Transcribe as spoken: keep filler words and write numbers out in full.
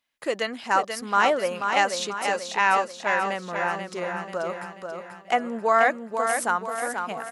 couldn't help couldn't smiling help as she took out her memorandum book and worked some for him.